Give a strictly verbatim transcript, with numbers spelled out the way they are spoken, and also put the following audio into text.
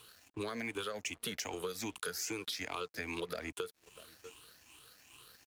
oamenii deja au citit și au văzut că sunt și alte modalități